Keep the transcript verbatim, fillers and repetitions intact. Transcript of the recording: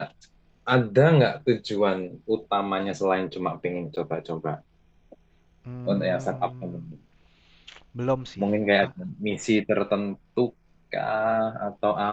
ada nggak tujuan utamanya selain cuma pengen coba-coba hmm. untuk yang startup ini? Belum sih. Mungkin kayak ah. misi tertentu kah atau